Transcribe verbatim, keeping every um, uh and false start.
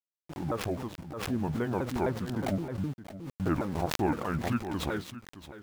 Das jemand länger Zeit geguckt hat soll. Ein Klick, das heißt,